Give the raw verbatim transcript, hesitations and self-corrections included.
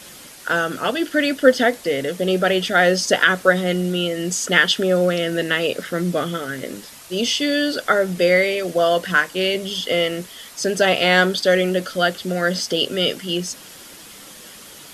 Um, I'll be pretty protected if anybody tries to apprehend me and snatch me away in the night from behind. These shoes are very well packaged, and since I am starting to collect more statement pieces,